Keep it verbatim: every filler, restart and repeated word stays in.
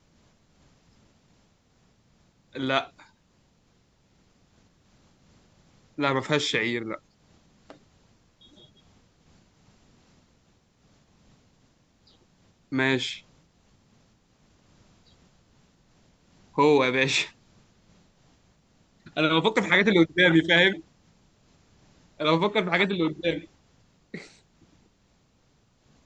لا. لا ما فيهاش شعير، لا. ماشي. هو يا باشا. انا بفكر في الحاجات اللي قدامي، فاهم؟ انا بفكر في الحاجات اللي قدامي.